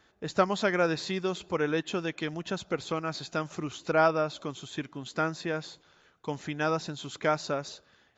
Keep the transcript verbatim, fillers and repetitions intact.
Estamos agradecidos por el hecho de que muchas personas están frustradas con sus circunstancias, confinadas en sus casas,